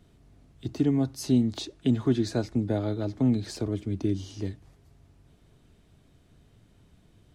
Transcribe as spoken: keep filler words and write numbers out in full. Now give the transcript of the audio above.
Итиромоцийн ч энэхүү жигсаалтанд байгааг албан их сурвалж мэдээллээ.